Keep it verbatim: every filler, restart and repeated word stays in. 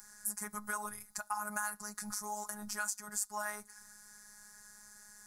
The capability to automatically control and adjust your display.